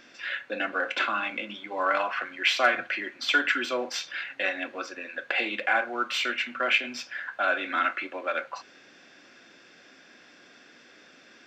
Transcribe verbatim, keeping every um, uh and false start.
the number of time any U R L from your site appeared in search results, and it was it in the paid AdWords search impressions, uh, the amount of people that have clicked